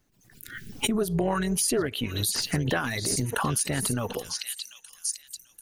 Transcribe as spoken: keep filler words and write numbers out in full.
He was born in Syracuse and died in Constantinople.